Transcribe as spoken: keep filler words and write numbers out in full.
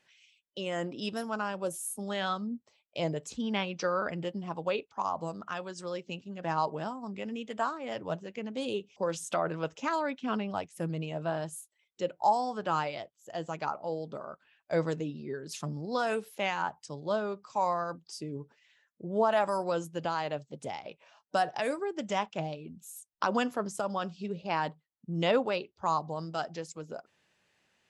And even when I was slim and a teenager and didn't have a weight problem, I was really thinking about, well, I'm going to need a diet. What's it going to be? Of course, started with calorie counting, like so many of us, did all the diets as I got older over the years, from low fat to low carb to whatever was the diet of the day. But over the decades, I went from someone who had no weight problem, but just was a